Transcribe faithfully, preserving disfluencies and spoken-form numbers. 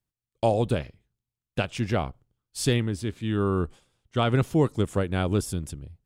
all day. That's your job. Same as if you're driving a forklift right now, listen to me.